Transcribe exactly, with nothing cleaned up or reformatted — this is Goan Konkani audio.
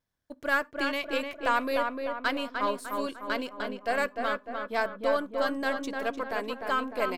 उपरांत तिणें एक तमिळ आनी हाऊसफुल आनी अंतरात्मा ह्या दोन कन्नड चित्रपटांनी काम केलें.